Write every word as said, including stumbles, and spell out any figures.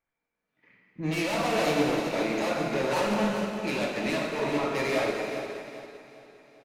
Negaba la inmortalidad del alma y la tenía por material.